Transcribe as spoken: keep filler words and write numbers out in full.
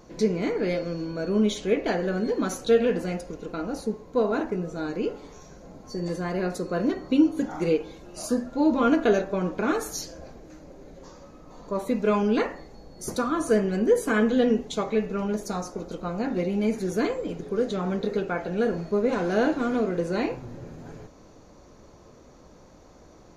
Maroonish red, அதுல வந்து மஸ்டர்ட்ல designs கொடுத்துருக்காங்க. சூப்பர்வா இருக்கு இந்த சாரி. சோ இந்த சாரி ஆல்சோ பாருங்க, pink with grey, சூப்பர்வான colour contrast. Coffee பிரவுன்ல stars and வந்து சாண்டல் அண்ட் சாக்லேட் பிரவுன்ல ஸ்டார்ஸ் கொடுத்துருக்காங்க. Very nice design. இது கூட ஜியோமெட்ரிக்கல் பேட்டர்ன்ல ரொம்பவே அழகான ஒரு டிசைன்.